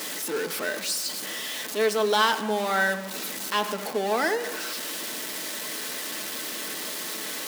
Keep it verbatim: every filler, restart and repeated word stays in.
through first. There's a lot more at the core